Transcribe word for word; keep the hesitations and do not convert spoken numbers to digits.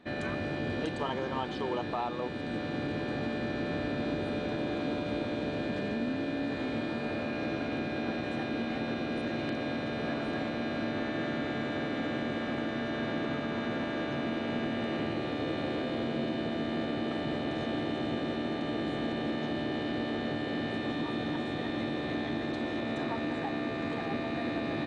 Itt vannak ezek a nagy sólepárlók.